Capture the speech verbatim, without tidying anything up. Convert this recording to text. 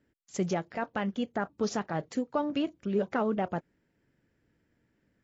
Sejak kapan kitab pusaka Cukong Pit Liu kau dapat?